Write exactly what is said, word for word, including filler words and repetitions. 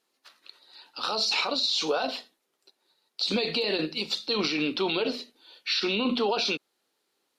Ɣas teḥṛes teswiɛt, ttmaggaren-d ifeṭṭiwjen n tumert, cennun tuɣac n tmurt.